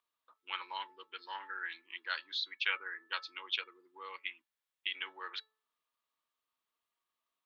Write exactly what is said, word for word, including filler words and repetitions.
went along a little bit longer and, and got used to each other and got to know each other really well, he he knew where it was.